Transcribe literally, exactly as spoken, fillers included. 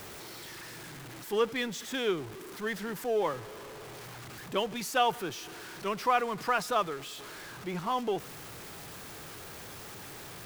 Philippians two, three through four. Don't be selfish. Don't try to impress others. Be humble.